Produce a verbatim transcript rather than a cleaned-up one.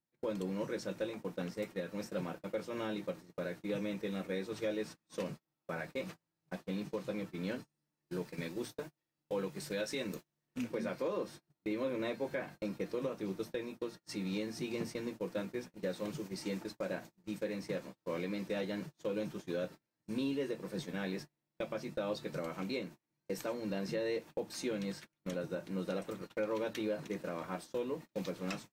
cuando uno resalta la importancia de crear nuestra marca personal y participar activamente en las redes sociales son, ¿para qué? ¿A quién le importa mi opinión? ¿Lo que me gusta? ¿O lo que estoy haciendo? Pues a todos. Vivimos en una época en que todos los atributos técnicos, si bien siguen siendo importantes, ya son suficientes para diferenciarnos. Probablemente hayan solo en tu ciudad miles de profesionales capacitados que trabajan bien. Esta abundancia de opciones nos, las da, nos da la prerrogativa de trabajar solo con personas